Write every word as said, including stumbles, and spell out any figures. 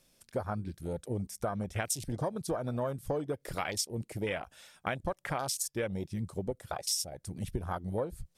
gehandelt wird. Und damit herzlich willkommen zu einer neuen Folge Kreis und Quer, ein Podcast der Mediengruppe Kreiszeitung. Ich bin Hagen Wolf